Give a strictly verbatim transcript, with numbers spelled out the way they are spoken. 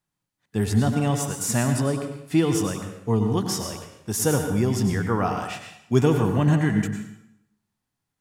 There's nothing else that sounds like, feels like, or looks like the set of wheels in your garage. With over one hundred